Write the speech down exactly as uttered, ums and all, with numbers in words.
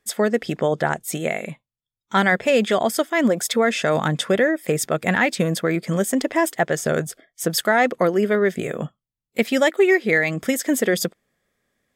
for the people dot c a. On our page, you'll also find links to our show on Twitter, Facebook, and iTunes where you can listen to past episodes, subscribe, or leave a review. If you like what you're hearing, please consider supporting